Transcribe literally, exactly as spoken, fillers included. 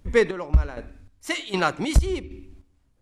de leurs malades. C'est inadmissible.